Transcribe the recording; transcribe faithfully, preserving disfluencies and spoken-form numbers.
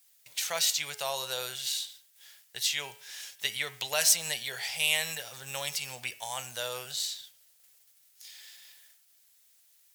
I trust you with all of those, that you'll, that your blessing, that your hand of anointing will be on those.